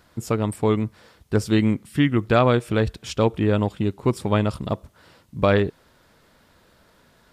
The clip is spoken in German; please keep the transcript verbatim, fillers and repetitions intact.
Instagram folgen. Deswegen viel Glück dabei. Vielleicht staubt ihr ja noch hier kurz vor Weihnachten ab bei